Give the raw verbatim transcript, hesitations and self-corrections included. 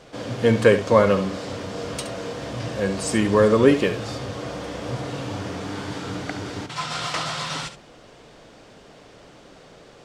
intake plenum and see where the leak is.